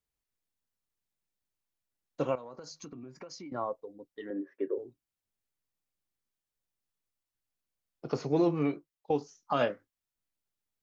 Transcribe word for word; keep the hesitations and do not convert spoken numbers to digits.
だから私ちょっと難しいなと思ってるんですけど、なんかそこの部分、こう、はい。